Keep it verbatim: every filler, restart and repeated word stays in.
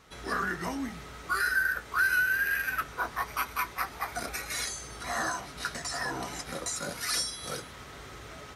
Where are you going?